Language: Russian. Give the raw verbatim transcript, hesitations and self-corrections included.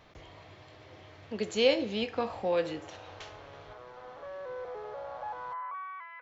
где вика ходит